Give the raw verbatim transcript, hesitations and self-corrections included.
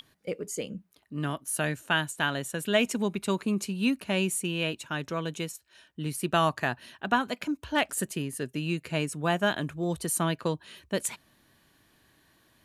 it would seem. Not so fast, Alice, as later we'll be talking to U K C E H hydrologist Lucy Barker about the complexities of the U K's weather and water cycle that's